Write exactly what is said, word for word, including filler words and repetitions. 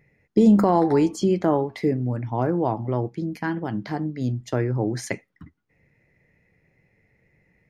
邊個會知道屯門海皇路邊間雲吞麵最好食